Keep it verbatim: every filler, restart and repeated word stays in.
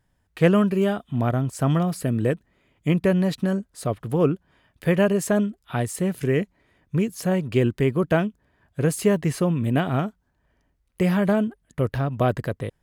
ᱠᱷᱮᱞᱚᱸᱰ ᱨᱮᱭᱟᱜ ᱢᱟᱨᱟᱝ ᱥᱟᱢᱲᱟᱣ ᱥᱮᱢᱞᱮᱫ ᱤᱱᱴᱟᱨᱱᱮᱥᱱᱟᱞ ᱥᱚᱯᱷᱴᱵᱚᱞ ᱯᱷᱮᱰᱟᱨᱮᱥᱚᱱ (ᱟᱭᱮᱥᱮᱯᱷ) ᱨᱮ ᱢᱤᱛᱥᱟᱭ ᱜᱮᱞ ᱯᱮ ᱜᱚᱴᱟᱝ ᱨᱟᱹᱥᱤᱭᱟᱹ ᱫᱤᱥᱚᱢ ᱢᱮᱱᱟᱜᱼᱟ, ᱴᱮᱦᱟᱸᱰᱟᱱ ᱴᱚᱴᱷᱟ ᱵᱟᱫ ᱠᱟᱛᱮ ᱾